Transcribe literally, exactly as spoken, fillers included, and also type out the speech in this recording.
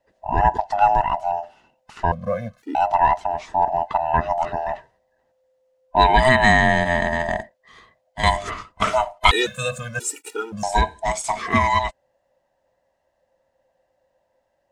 وأنا كنت جامر قديم، فبرأيك أنا دلوقتي مشهور ممكن الواحد يغني. والله ايه تقدر تقول نفس الكلام بالظبط، بس الحقيقة